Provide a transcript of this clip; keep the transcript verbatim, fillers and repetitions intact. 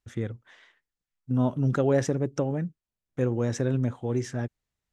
prefiero. No, nunca voy a ser Beethoven, pero voy a ser el mejor Isaac